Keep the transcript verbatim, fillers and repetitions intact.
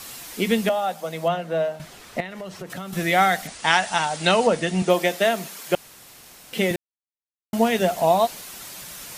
Even God, when he wanted the animals to come to the ark, uh, Noah didn't go get them. God indicated in some way that all